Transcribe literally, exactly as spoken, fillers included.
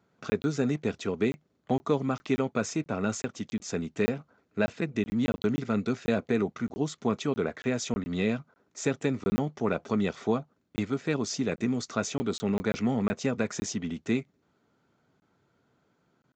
Après deux années perturbées, encore marquées l'an passé par l'incertitude sanitaire, la Fête des Lumières deux mille vingt-deux fait appel aux plus grosses pointures de la création lumière, certaines venant pour la première fois, et veut faire aussi la démonstration de son engagement en matière d'accessibilité.